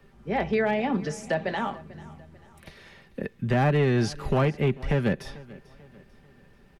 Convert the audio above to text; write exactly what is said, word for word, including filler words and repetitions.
yeah, here I am, just stepping out. That is quite a pivot.